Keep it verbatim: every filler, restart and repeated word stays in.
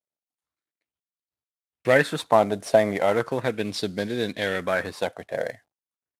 Rice responded saying the article had been submitted in error by his secretary.